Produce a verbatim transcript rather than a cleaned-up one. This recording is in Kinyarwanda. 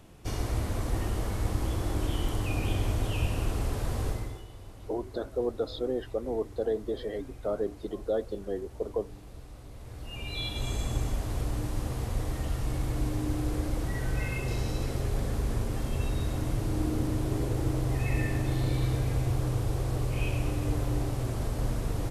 Ubutaka budasoreshwa ni ubutarengeje hegitari ebyiri bwagenewe ibikorwa